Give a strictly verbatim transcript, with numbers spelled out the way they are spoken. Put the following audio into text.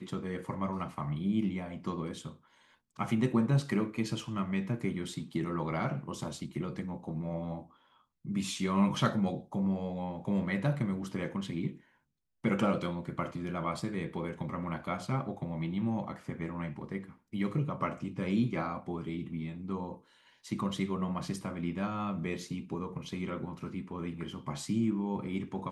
hecho de formar una familia y todo eso. A fin de cuentas, creo que esa es una meta que yo sí quiero lograr, o sea, sí que lo tengo como visión, o sea, como, como, como meta que me gustaría conseguir, pero claro, tengo que partir de la base de poder comprarme una casa o como mínimo acceder a una hipoteca. Y yo creo que a partir de ahí ya podré ir viendo si consigo o no más estabilidad, ver si puedo conseguir algún otro tipo de ingreso pasivo e ir poco a